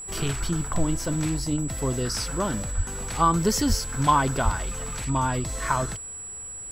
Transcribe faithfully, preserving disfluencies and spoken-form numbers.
K P points I'm using for this run. Um, this is my guide, my how